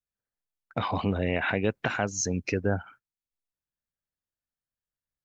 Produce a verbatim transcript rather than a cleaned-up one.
والله حاجات تحزن كده.